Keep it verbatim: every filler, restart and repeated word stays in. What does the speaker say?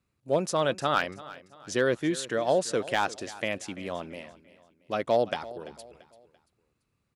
Once on a time, Zarathustra also cast his fancy beyond man, like all Backworlds.